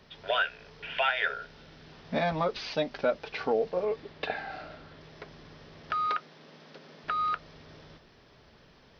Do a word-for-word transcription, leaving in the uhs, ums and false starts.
One, fire. And let's sink that patrol boat.